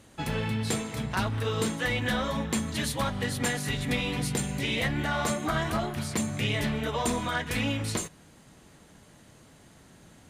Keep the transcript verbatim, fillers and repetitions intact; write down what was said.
How could they know just what this message means? The end of my hopes, the end of all my dreams.